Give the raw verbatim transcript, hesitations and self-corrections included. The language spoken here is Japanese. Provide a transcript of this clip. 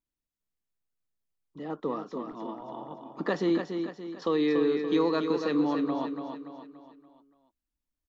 で、あとはその昔そういう洋楽専門の